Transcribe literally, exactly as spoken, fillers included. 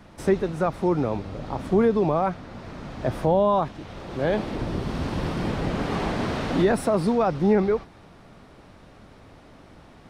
Aceita desaforo não, a fúria do mar é forte, né? E essa zoadinha, meu...